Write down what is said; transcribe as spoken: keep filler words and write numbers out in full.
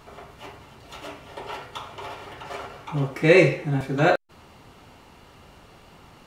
Okay, and after that,